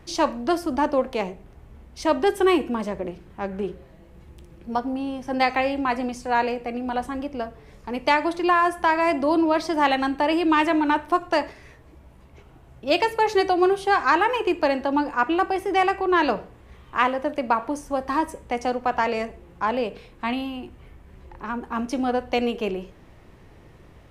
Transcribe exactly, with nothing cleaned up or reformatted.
शब्दसुद्धा तोडके आहेत, शब्दच नाहीत माझ्याकडे अगदी. मग मी संध्याकाळी माझे मिस्टर आले, त्यांनी मला सांगितलं आणि त्या गोष्टीला आज तागाय दोन वर्ष झाल्यानंतरही माझ्या मनात फक्त एकच प्रश्न आहे, तो मनुष्य आला नाही तिथपर्यंत, मग आपल्याला पैसे द्यायला कोण आलं? आलं तर ते बापू स्वतःच त्याच्या रूपात आले आले आणि आम आमची मदत त्यांनी केली.